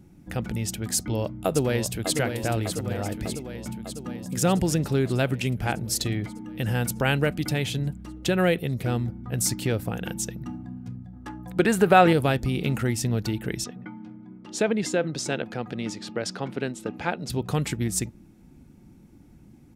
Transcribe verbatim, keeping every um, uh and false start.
companies to explore other ways to extract value from their I P. Examples include leveraging patents to enhance brand reputation, generate income, and secure financing. But is the value of I P increasing or decreasing? seventy-seven percent of companies express confidence that patents will contribute significantly